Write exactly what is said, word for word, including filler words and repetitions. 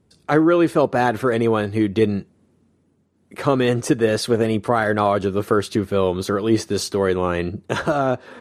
I really felt bad for anyone who didn't come into this with any prior knowledge of the first two films, or at least this storyline. Uh,